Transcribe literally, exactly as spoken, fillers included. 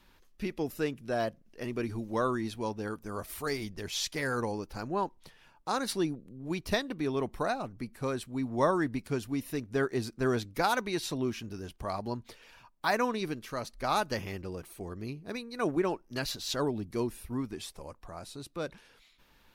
People think that anybody who worries, well, they're they're afraid, they're scared all the time. Well, honestly, we tend to be a little proud because we worry because we think there is there has got to be a solution to this problem. I don't even trust God to handle it for me. I mean, you know, we don't necessarily go through this thought process, but